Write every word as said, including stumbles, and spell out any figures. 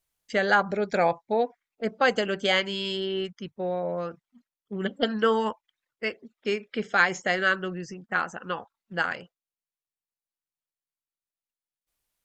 fialabbro troppo e poi te lo tieni tipo un anno. E che, che fai? Stai un anno chiuso in casa? No, dai.